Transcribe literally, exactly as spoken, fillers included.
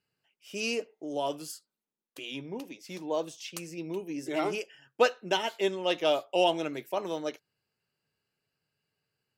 He loves B movies. He loves cheesy movies. Yeah. And he, but not in like a, oh, I'm going to make fun of them. Like,